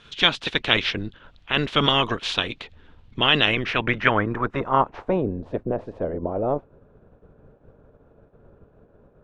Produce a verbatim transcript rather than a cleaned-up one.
justification, and for Margaret's sake, my name shall be joined with the arch-fiend's, if necessary, my love.